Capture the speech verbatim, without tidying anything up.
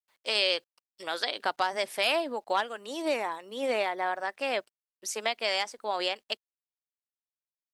Eh, no sé, capaz de Facebook o algo, ni idea, ni idea. La verdad que sí me quedé así como bien